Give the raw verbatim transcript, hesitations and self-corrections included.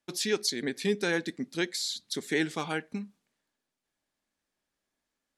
provoziert sie mit hinterhältigen Tricks zu Fehlverhalten